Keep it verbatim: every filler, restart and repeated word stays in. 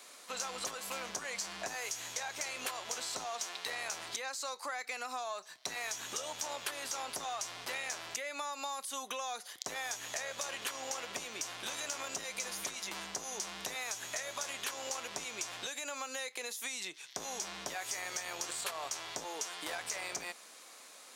Cause I was always flipping bricks. Hey, yeah, I came up with a sauce. Damn, yeah, I saw crack in the halls. Damn, Lil Pump is on top. Damn, gave my mom two Glocks. Damn, everybody do wanna be me. Looking at my neck and it's Fiji. Ooh, damn, everybody do wanna be me. Looking at my neck and it's Fiji. Ooh, yeah, I came in with a sauce. Ooh, yeah, I came in.